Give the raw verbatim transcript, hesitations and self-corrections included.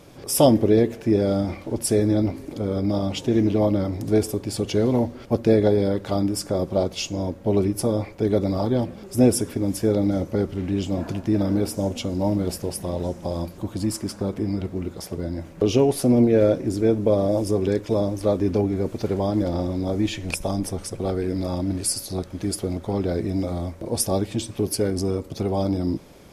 Sam projekt je ocenjen na štiri milijone dvesto tisoč evrov, od tega je Kandijska praktično polovica tega denarja. Znesek financiranja pa je približno tretjina mestna občina Novo mesto, ostalo pa kohezijski sklad in Republika Slovenija. Žal se nam je izvedba zavlekla zaradi dolgega potrjevanja na višjih instancah, se pravi na Ministrstvu za kmetijstvo in okolje in ostalih inštitucijah z potrjevanjem.